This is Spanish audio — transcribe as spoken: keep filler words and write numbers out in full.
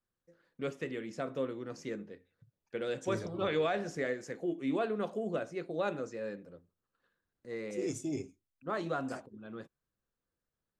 no exteriorizar todo lo que uno siente. Pero después sí, uno igual, se, se, igual uno juzga, sigue jugando hacia adentro. Eh, sí, sí. No hay bandas como la nuestra.